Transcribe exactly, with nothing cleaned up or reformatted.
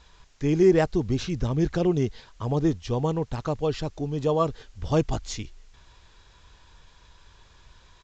তেলের এত বেশি দামের কারণে আমাদের জমানো টাকাপয়সা কমে যাওয়ার ভয় পাচ্ছি।